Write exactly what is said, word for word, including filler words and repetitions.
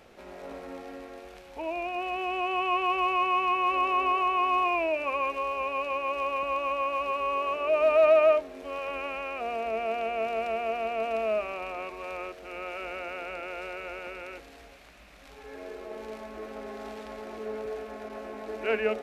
Delia